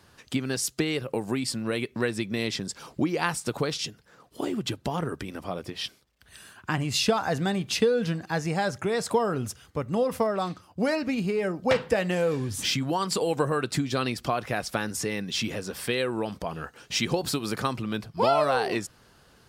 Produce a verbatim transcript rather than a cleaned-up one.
Given a spate of recent re- resignations, we asked the question, why would you bother being a politician? And he's shot as many children as he has grey squirrels. But Noel Furlong will be here with the news. She once overheard a Two Johnnies podcast fan saying she has a fair rump on her. She hopes it was a compliment. Woo! Maura is...